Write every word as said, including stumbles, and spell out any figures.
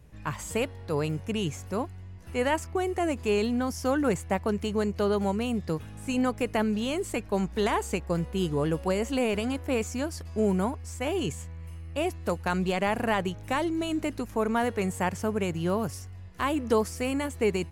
acepto en Cristo, te das cuenta de que Él no solo está contigo en todo momento, sino que también se complace contigo. Lo puedes leer en Efesios uno seis. Esto cambiará radicalmente tu forma de pensar sobre Dios. Hay docenas de